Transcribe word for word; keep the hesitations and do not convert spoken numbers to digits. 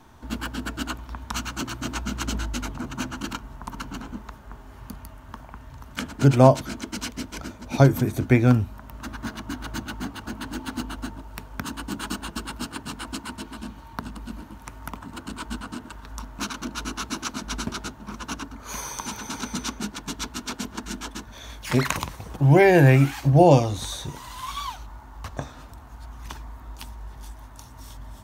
Good luck. Hopefully it's a big one. It really was